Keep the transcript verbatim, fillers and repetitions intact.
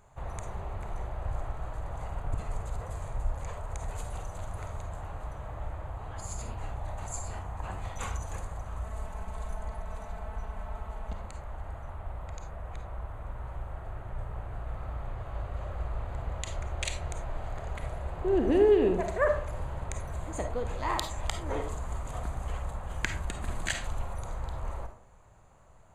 Woohoo! That's a good lad.